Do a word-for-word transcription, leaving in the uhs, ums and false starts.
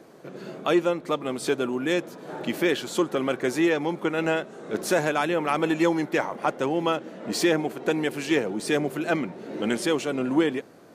أيضا طلبنا من السادة الولاة كيفاش السلطة المركزية ممكن أنها تسهل عليهم العمل اليومي متاعهم، حتى هما يساهموا في التنمية في الجهة ويساهموا في الأمن. ما ننساوش أن الوالي